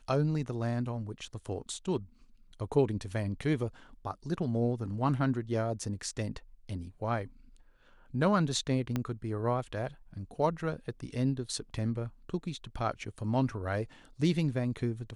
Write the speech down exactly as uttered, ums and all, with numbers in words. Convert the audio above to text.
only the land on which the fort stood, according to Vancouver, but little more than one hundred yards in extent anyway. No understanding could be arrived at, and Quadra at the end of September took his departure for Monterey, leaving Vancouver to